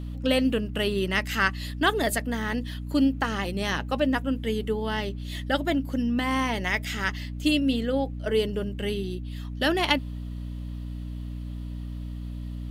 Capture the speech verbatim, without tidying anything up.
เล่นดนตรีนะคะนอกเหนือจากนั้นคุณต่ายเนี่ยก็เป็นนักดนตรีด้วยแล้วก็เป็นคุณแม่นะคะที่มีลูกเรียนดนตรีแล้วใน